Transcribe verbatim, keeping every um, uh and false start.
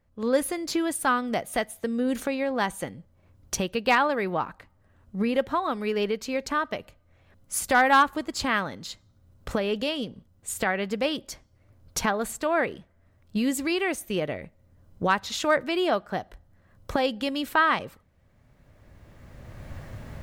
Listen to a song that sets the mood for your lesson. Take a gallery walk. Read a poem related to your topic. Start off with a challenge. Play a game. Start a debate. Tell a story. Use reader's theater. Watch a short video clip. Play Gimme Five.